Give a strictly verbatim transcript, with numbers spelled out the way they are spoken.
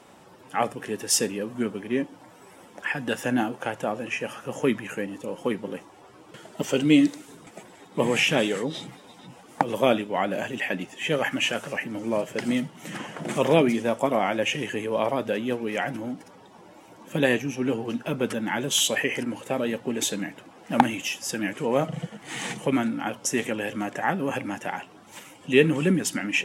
عاد بكريت السريع وجو بكري حدثنا وكاتب الشيخ خوي بيخويني تو خوي بالله أفرمين وهو الشائع الغالب على أهل الحديث. الشيخ أحمد شاكر رحمه الله فرمين الراوي إذا قرأ على شيخه وأراد أن يروي عنه فلا يجوز له أبدا على الصحيح المختار يقول سمعته لما هيك سمعته ومن عقسيك الله ما تعال وهل ما تعال لأنه لم يسمع من